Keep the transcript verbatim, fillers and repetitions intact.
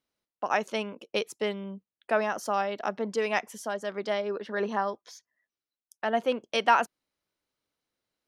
but I think it's been going outside. I've been doing exercise every day, which really helps. And I think it that's